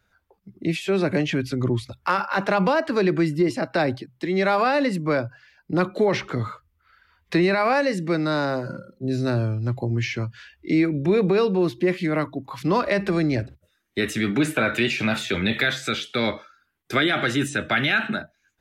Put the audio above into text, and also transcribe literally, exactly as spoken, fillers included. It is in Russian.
И все заканчивается грустно. А отрабатывали бы здесь атаки, тренировались бы на кошках, тренировались бы на, не знаю, на ком еще, и был бы успех Еврокубков. Но этого нет. Я тебе быстро отвечу на все. Мне кажется, что твоя позиция понятна.